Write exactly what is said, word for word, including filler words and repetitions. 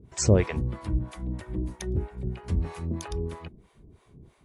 zeugen